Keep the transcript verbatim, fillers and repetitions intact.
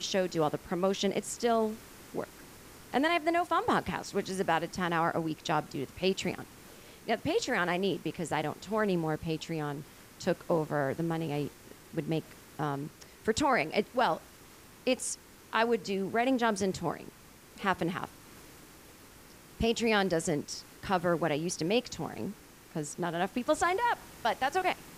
show, do all the promotion. It's still work. And then I have the No Fun podcast, which is about a ten hour a week job due to the Patreon. Now, the Patreon I need because I don't tour anymore. Patreon took over the money I would make um, for touring. It, well, it's I would do writing jobs and touring, half and half. Patreon doesn't cover what I used to make touring because not enough people signed up, but that's okay.